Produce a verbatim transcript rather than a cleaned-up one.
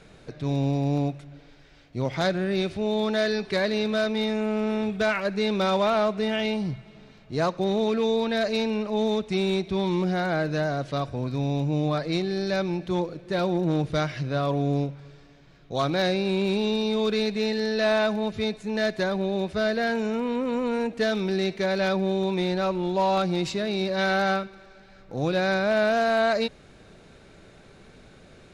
يحرفون الكلم من بعد مواضعه يقولون إن أوتيتم هذا فخذوه وإن لم تؤتوه فاحذروا ومن يرد الله فتنته فلن تملك له من الله شيئا أولئك